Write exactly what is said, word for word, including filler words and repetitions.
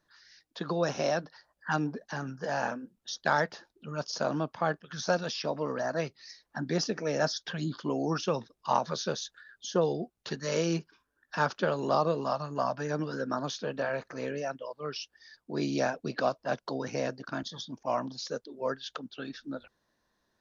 to go ahead and and um, start the Ritz Cinema part, because that is shovel ready, and basically that's three floors of offices. So today, after a lot, a lot of lobbying with the Minister, Derek Cleary, and others, we uh, we got that go ahead. The council's informed us that the word has come through from the